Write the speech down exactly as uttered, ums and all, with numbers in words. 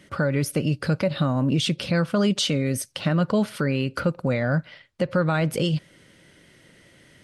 produce that you cook at home, you should carefully choose chemical-free cookware that provides a